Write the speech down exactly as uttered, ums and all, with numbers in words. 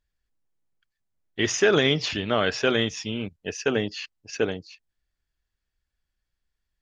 Excelente, não, excelente, sim, excelente, excelente.